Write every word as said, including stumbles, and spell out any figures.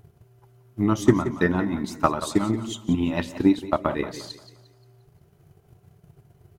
No s'hi mantenen instal·lacions ni estris paperers.